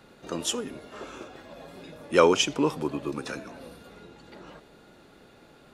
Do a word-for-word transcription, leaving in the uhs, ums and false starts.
Танцуем. Я очень плохо буду думать о нем.